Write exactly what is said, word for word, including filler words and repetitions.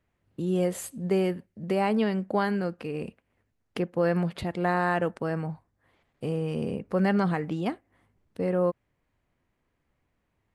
y es de, de año en cuando que, que podemos charlar o podemos eh, ponernos al día, pero